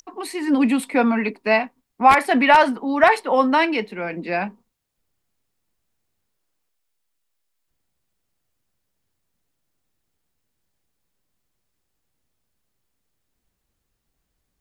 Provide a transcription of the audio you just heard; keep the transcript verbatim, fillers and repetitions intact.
Yok mu sizin ucuz kömürlükte? Varsa biraz uğraş da ondan getir önce.